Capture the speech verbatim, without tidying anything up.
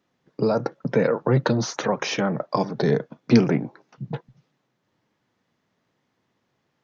led the reconstruction of the building.